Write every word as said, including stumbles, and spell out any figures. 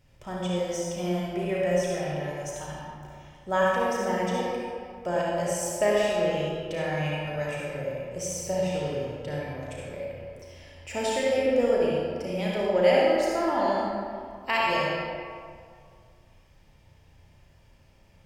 Punches can be your best friend during this time. Laughter is magic, but especially during a retrograde, especially during a retrograde. Trust your capability to handle whatever's thrown at you.